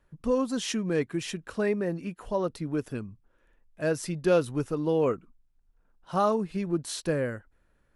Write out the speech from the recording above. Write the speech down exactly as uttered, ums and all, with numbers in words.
Suppose a shoemaker should claim an equality with him, as he does with the Lord. How he would stare!